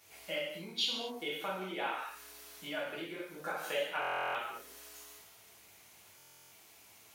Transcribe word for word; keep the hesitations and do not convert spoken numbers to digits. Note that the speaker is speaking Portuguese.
É íntimo e familiar, e abriga no café a água.